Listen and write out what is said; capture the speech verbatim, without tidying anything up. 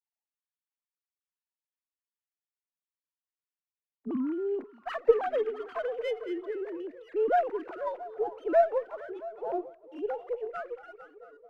이렇게